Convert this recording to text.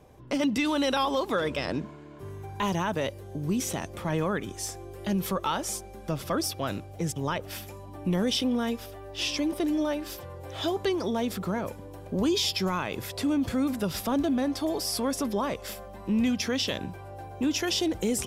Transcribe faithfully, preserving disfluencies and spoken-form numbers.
and doing it all over again. At Abbott, we set priorities. And for us, the first one is life. Nourishing life, strengthening life, helping life grow. We strive to improve the fundamental source of life, nutrition. Nutrition is